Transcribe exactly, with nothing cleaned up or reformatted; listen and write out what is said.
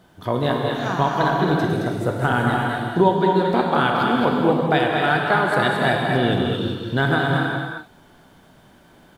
เขาเนี่ยพร้อมคณะที่มีจิตศรัทธาเนี่ยรวมเป็นเงินพระป่าทั้งหมดรวมแปดล้านเก้าแสนแปดหมื่นนะฮะ